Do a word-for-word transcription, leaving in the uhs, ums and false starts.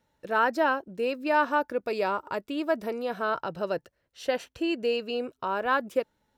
राजा देव्याः कृपया अतीव धन्यः अभवत्, षष्ठी देवीम् आराध्य